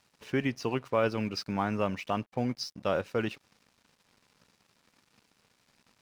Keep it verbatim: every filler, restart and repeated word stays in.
für die Zurückweisung des gemeinsamen Standpunkts, da er völlig